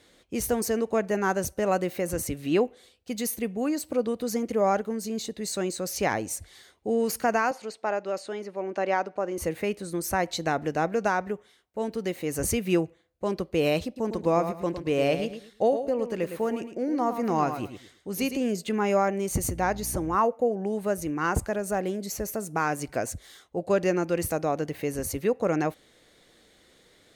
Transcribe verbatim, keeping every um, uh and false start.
Estão sendo coordenadas pela Defesa Civil, que distribui os produtos entre órgãos e instituições sociais. Os cadastros para doações e voluntariado podem ser feitos no site w w w ponto defesa civil ponto p r ponto gov ponto b r ou pelo telefone um nove nove. Os itens de maior necessidade são álcool, luvas e máscaras, além de cestas básicas. O coordenador estadual da Defesa Civil, Coronel